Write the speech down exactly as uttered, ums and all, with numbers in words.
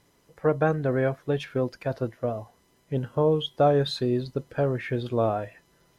Prebendary of Lichfield Cathedral, in whose diocese the parishes lie.